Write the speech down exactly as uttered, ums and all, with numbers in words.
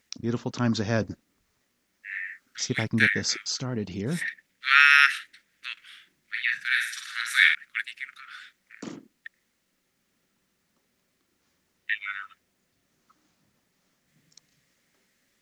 Beautiful times ahead. See if I can get this started here.